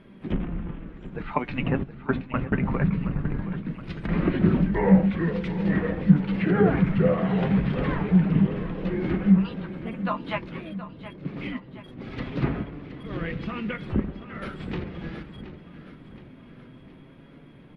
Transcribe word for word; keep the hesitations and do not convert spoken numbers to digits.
They're probably gonna get the first one pretty quick. Next objective. Alright, conduct.